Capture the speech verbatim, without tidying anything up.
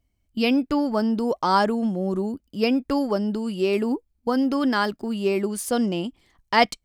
ಎಂಟು ಒಂದು ಆರು ಮೂರು ಎಂಟು ಒಂದು ಏಳು ಒಂದು ನಾಲ್ಕು ಏಳು ಸೊನ್ನೆ ಅಟ್